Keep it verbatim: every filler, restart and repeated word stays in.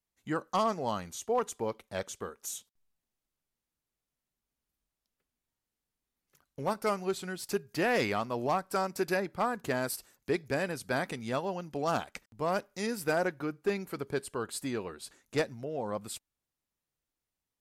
your online sportsbook experts. Locked On listeners, today on the Locked On Today podcast, Big Ben is back in yellow and black. But is that a good thing for the Pittsburgh Steelers? Get more of the